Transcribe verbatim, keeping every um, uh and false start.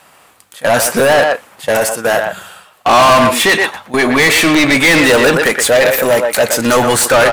Shouts to that. Shouts to that. Um, shit. Where, where should we begin? The Olympics, right? I feel like that's a noble start.